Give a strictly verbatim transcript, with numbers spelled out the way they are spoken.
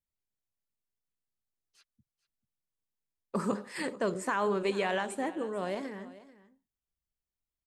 Ủa, tuần sau mà bây giờ lo sếp luôn rồi á hả?